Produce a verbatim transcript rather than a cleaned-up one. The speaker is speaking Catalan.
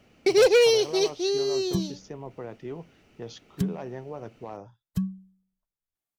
La revelació del teu sistema operatiu i escull la llengua adequada.